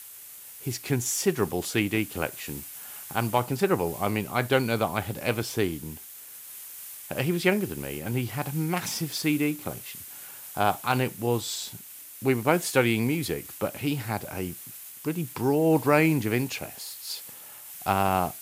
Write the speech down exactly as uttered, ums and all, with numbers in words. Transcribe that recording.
his considerable C D collection. And by considerable, I mean, I don't know that I had ever seen... Uh, he was younger than me, and he had a massive C D collection. Uh, and it was... We were both studying music, but he had a really broad range of interests. Uh,